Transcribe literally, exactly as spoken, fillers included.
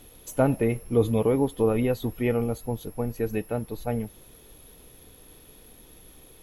No obstante, los noruegos todavía sufrieron las consecuencias de tantos años.